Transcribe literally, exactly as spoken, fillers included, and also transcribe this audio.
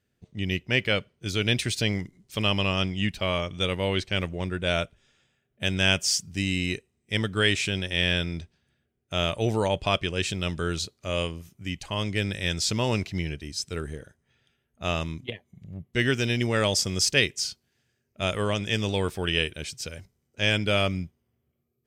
unique makeup is an interesting phenomenon in Utah that I've always kind of wondered at, and that's the immigration and uh, overall population numbers of the Tongan and Samoan communities that are here. Um, yeah. Bigger than anywhere else in the States, uh, or on in the lower forty-eight, I should say. And um,